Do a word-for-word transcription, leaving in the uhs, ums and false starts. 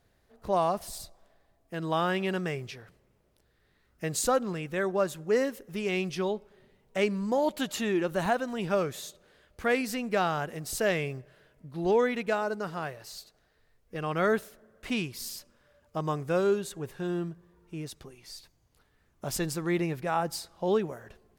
cloths and lying in a manger. And suddenly there was with the angel a multitude of the heavenly host, praising God and saying, Glory to God in the highest, and on earth peace among those with whom he is pleased. Thus ends the reading of God's holy word.